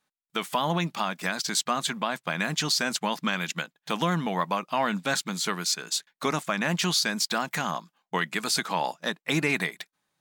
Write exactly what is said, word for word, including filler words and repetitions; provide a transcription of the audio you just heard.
The following podcast is sponsored by Financial Sense Wealth Management. To learn more about our investment services, go to financial sense dot com or give us a call at eight eight eight,